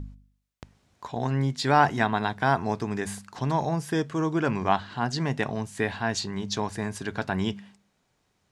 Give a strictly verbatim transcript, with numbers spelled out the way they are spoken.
こんにちは、山中もとむです。この音声プログラムは初めて音声配信に挑戦する方に